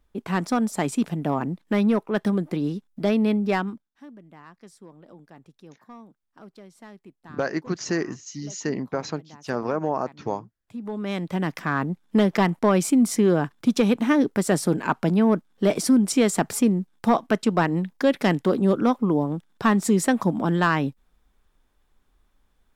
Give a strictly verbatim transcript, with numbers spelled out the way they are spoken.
ทานซ่อนใส่สีพันดอนนายกรัฐมนตรีได้เน้นย้ำให้บรรดากระทรวงและองค์การที่เกี่ยวข้องเอาใจใส่ติดตาม Bah écoute c'est si c'est une personne qui tient vraiment à toiที่บ่แม่นธนาคารในการปล่อยสินเชื่อที่จะเฮ็ดให้ประชาชนอับประโยชน์และสูญเสียทรัพย์สินเพราะปัจจุบันเกิดการตัวโยดลอกลวงผ่านสื่อสังคมออนไลน์